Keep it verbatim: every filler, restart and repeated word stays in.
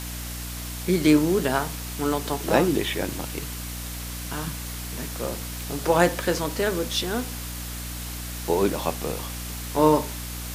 Il est où, là? On l'entend pas? Là, il est chez Anne-Marie. Ah, d'accord. On pourra être présenté à votre chien? Oh, il aura peur. Oh.